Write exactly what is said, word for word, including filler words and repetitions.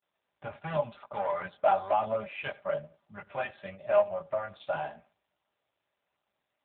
The film score is by Lalo Schifrin, replacing Elmer Bernstein.